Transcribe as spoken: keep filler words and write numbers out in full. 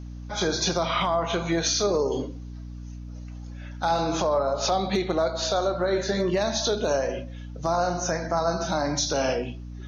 to the heart of your soul. And for some people out celebrating yesterday, Saint Valentine's Day,